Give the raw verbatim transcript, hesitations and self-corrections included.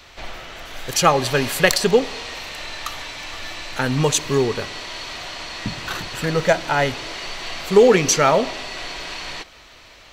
The trowel is very flexible and much broader. If we look at a flooring trowel,